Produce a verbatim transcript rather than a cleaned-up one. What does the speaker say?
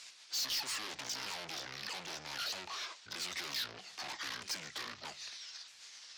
Ces chauffeurs devenus endormis endormiront les occasions pour hériter du talent.